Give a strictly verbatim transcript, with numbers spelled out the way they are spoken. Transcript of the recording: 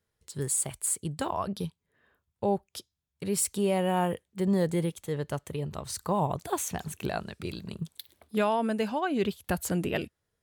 vi sätts idag. Och riskerar det nya direktivet att rent av skada svensk lönebildning? Ja, men det har ju riktats en del